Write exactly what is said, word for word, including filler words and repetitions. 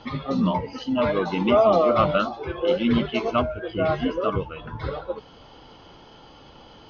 Effectivement, synagogue et maison du rabbin est l'unique exemple qui existe en Lorraine.